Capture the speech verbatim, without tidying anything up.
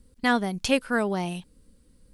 Now then, take her away."